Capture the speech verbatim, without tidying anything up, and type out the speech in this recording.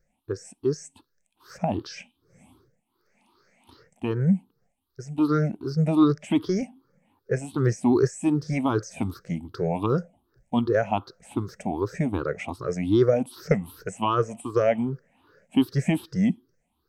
Es ist falsch. Denn es ist ein bisschen, ist ein bisschen tricky. Es ist nämlich so, es sind jeweils fünf Gegentore und er hat fünf Tore für Werder geschossen. Also jeweils fünf. Es war sozusagen fifty fifty.